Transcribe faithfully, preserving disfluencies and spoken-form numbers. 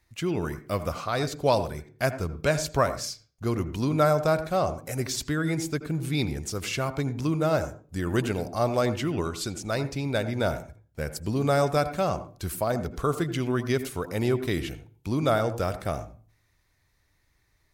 Jewelry of the highest quality at the best price. Go to Blue Nile dot com and experience the convenience of shopping Blue Nile, the original online jeweler since nineteen ninety-nine. That's Blue Nile dot com to find the perfect jewelry gift for any occasion. Blue Nile dot com.